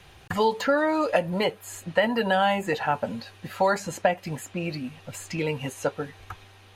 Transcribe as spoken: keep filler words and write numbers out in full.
Vulturo admits, then denies it happened, before suspecting Speedy of stealing his supper.